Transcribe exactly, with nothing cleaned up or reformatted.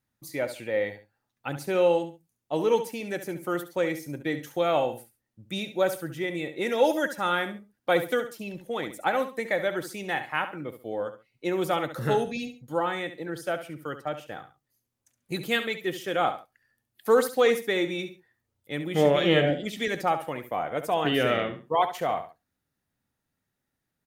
yesterday until a little team that's in first place in the Big twelve beat West Virginia in overtime by thirteen points. I don't think I've ever seen that happen before. It was on a Kobe Bryant interception for a touchdown. You can't make this shit up. First place, baby, and we should well, be and we should be in the top twenty-five. That's all I'm the, saying. Uh, Rock chalk.